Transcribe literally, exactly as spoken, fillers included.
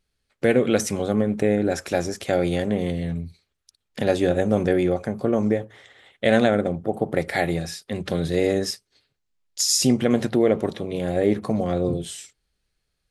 Pero lastimosamente las clases que habían en, en la ciudad en donde vivo acá en Colombia eran la verdad un poco precarias. Entonces simplemente tuve la oportunidad de ir como a dos.